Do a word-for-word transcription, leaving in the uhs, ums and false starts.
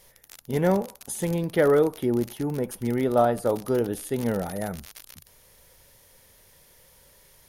You know, singing karaoke with you makes me realize how good of a singer I am.